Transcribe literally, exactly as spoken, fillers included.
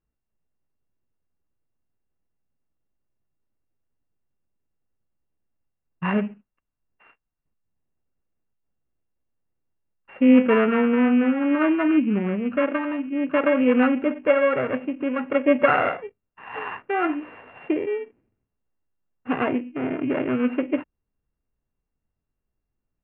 Ay, sí, pero no, no, no, no es lo mismo. Es un carro, es un carro bien antes peor, ahora sí estoy más preocupada. Ay, sí. Ay, no, ya, yo no sé qué